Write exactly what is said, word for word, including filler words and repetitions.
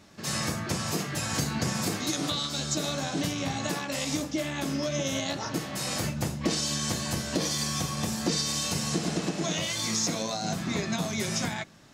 Your mama told me that you can win. When you show up, you know you're track.